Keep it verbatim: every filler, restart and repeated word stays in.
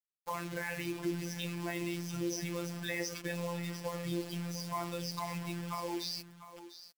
Contrary to his inclinations, he was blessed when only for being in his father's counting house.